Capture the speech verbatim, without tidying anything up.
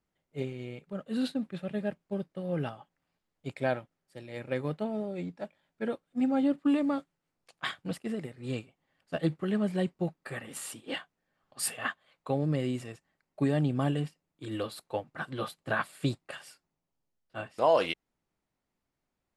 Eh, bueno, eso se empezó a regar por todo lado. Y claro, se le regó todo y tal. Pero mi mayor problema ah, no es que se le riegue. O sea, el problema es la hipocresía. O sea, ¿cómo me dices? Cuida animales y los compras, los traficas, ¿sabes? No, y